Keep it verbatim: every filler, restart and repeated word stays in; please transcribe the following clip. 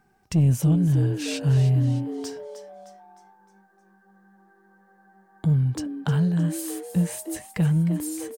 Die Sonne scheint und alles ist ganz